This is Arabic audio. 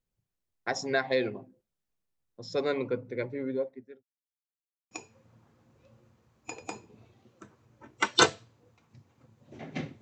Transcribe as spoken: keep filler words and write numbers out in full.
حاسس انها حلوه، خاصه ان كنت كان في فيديوهات كتير.